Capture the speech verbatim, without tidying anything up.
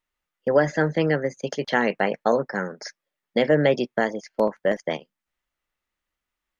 He was something of a sickly child by all accounts, never made it past his fourth birthday.